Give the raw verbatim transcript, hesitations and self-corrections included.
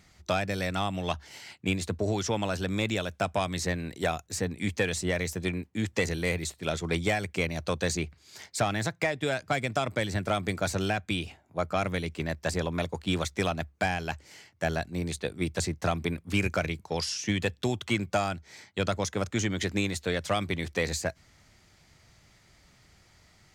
mutta edelleen aamulla Niinistö puhui suomalaiselle medialle tapaamisen ja sen yhteydessä järjestetyn yhteisen lehdistötilaisuuden jälkeen ja totesi saaneensa käytyä kaiken tarpeellisen Trumpin kanssa läpi, vaikka arvelikin, että siellä on melko kiivas tilanne päällä. Tällä Niinistö viittasi Trumpin virkarikossyytetutkintaan, jota koskevat kysymykset Niinistön ja Trumpin yhteisessä